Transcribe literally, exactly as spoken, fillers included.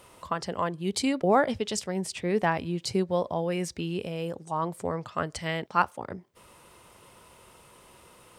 content on YouTube, or if it just rings true that YouTube will always be a long form content platform.